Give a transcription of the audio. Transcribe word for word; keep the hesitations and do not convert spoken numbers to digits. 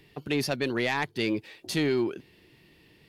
companies have been reacting to